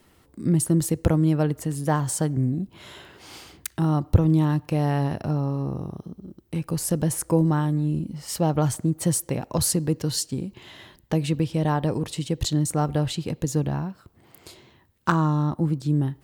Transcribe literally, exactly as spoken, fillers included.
myslím si, pro mě velice zásadní pro nějaké jako sebezkoumání své vlastní cesty a osy bytosti, takže bych je ráda určitě přinesla v dalších epizodách a uvidíme.